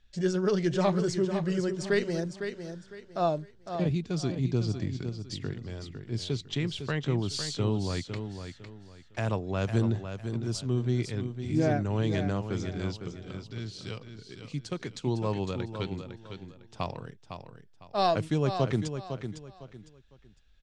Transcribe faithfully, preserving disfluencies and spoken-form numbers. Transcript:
He does a really good job of this movie being like the straight man. Straight man. Um, yeah, he does it. He does a decent straight man. It's just James Franco was so like at eleven in this movie, and he's annoying enough as it is, but he took it to a level that I couldn't tolerate. Tolerate. I feel like fucking.